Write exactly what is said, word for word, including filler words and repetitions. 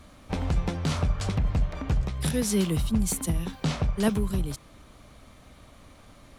Creuser le Finistère, labourer les